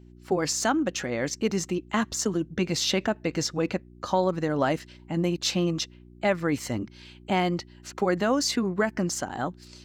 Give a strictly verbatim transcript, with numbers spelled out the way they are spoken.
For some betrayers, it is the absolute biggest shakeup, biggest wake-up call of their life, and they change everything. And for those who reconcile,